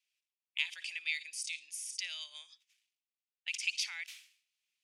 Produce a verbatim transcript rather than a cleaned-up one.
African American students still like take charge